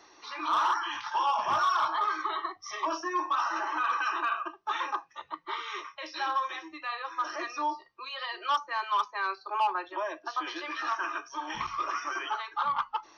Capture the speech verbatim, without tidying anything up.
C'est bossé ou pas? Et je la remercie d'ailleurs parce que nous... Oui, non, c'est un, non, c'est un surnom, on va dire. Ouais, parce Attends, que j'ai mis là.